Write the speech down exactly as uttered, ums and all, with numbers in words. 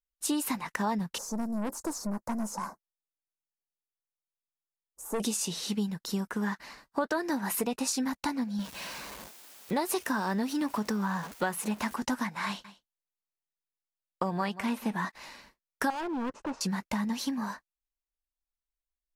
小さな川の後ろに落ちてしまったのじゃ。過ぎし日々の記憶はほとんど忘れてしまったのに、なぜかあの日のことは忘れたことがない。思い返せば、川に落ちてしまったあの日も、